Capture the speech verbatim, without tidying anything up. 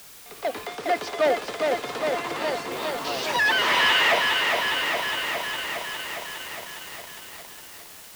Let's go, let's go, let's go, let's go.